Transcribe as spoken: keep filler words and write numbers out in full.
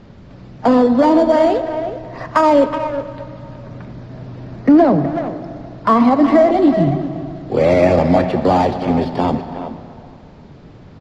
Uh, run away? I... No. I haven't heard anything. Well, I'm much obliged to you, Miss Thompson.